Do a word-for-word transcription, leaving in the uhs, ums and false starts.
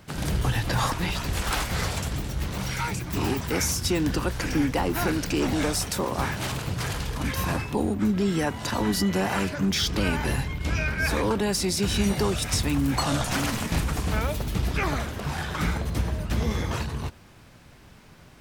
Oder doch nicht? Die Bestien drückten geifend gegen das Tor und verbogen die Jahrtausende alten Stäbe, so dass sie sich hindurchzwingen konnten.